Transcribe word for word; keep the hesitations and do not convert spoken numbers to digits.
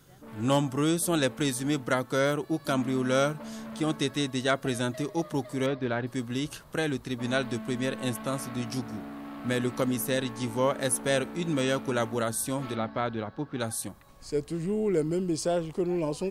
Nombreux sont les présumés braqueurs ou cambrioleurs qui ont été déjà présentés au procureur de la République près le tribunal de première instance de Djougou. Mais le commissaire Djivor espère une meilleure collaboration de la part de la population. C'est toujours les mêmes messages que nous lançons